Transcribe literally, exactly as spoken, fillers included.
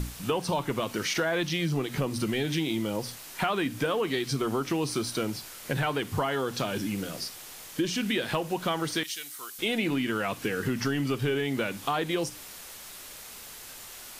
They'll talk about their strategies when it comes to managing emails, how they delegate to their virtual assistants, and how they prioritize emails. This should be a helpful conversation for any leader out there who dreams of hitting that ideal